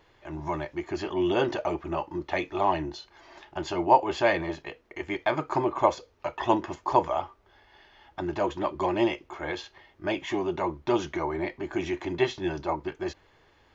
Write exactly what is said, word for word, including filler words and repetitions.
and run it, because it'll learn to open up and take lines. And so what we're saying is, if you ever come across a clump of cover and the dog's not gone in it, Chris, make sure the dog does go in it, because you're conditioning the dog that this